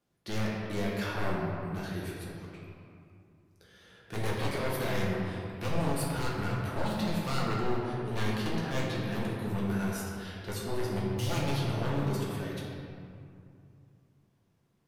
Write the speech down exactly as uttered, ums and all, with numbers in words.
der eher kaum nach Hilfe sucht. Wenn der Blick auf deinen Bindungspartner positiv war, wo du in deiner Kindheit den Eindruck gewonnen hast, dass wo es mit dir nicht in Ordnung ist, du vielleicht